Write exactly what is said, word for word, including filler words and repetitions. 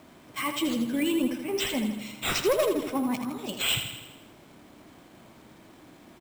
Patches of green and crimson swimming before my eyes.